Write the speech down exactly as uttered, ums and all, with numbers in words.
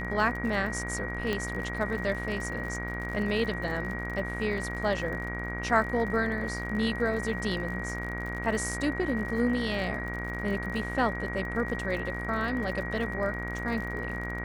black masks or paste which covered their faces, and made of them, at fear's pleasure, charcoal burners, negroes, or demons, had a stupid and gloomy air, and it could be felt that they perpetrated a crime like a bit of work tranquilly,